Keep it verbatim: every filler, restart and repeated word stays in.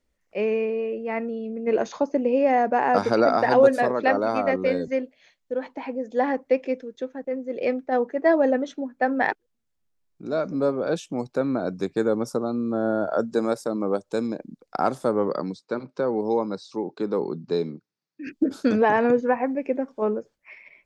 إيه يعني من الاشخاص اللي هي بقى أح لا بتحب احب اول ما اتفرج افلام عليها جديدة على تنزل تروح تحجز لها التيكت وتشوف هتنزل امتى وكده، ولا مش مهتمة؟ لا، ما بقاش مهتم قد كده مثلا. آه، قد مثلا ما بهتم. عارفة، ببقى مستمتع وهو مسروق كده وقدامي. لا انا مش بحب كده خالص.